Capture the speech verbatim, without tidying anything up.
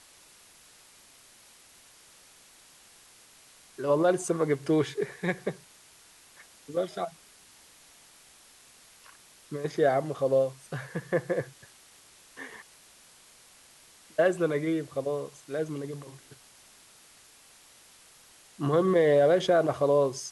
لا والله لسه ما جبتوش. مقدرش أعمل. ماشي يا عم خلاص. لازم أنا اجيب، خلاص لازم أنا اجيب بطيخ. المهم يا باشا انا خلاص